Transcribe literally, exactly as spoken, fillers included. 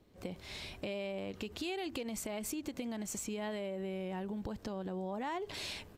Eh, el que quiere, el que necesite, tenga necesidad de, de algún puesto laboral,